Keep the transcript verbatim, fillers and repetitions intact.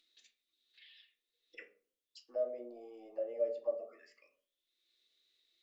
ちなみに何が一番得意ですか？